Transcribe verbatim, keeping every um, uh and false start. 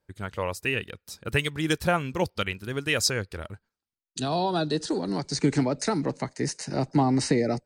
du kunna klara steget. Jag tänker, blir det trendbrott eller inte? Det är väl det jag söker här. Ja, men det tror jag nog att det skulle kunna vara ett trendbrott faktiskt. Att man ser att